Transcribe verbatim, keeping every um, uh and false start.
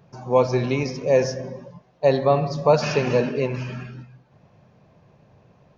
was released as album's first single in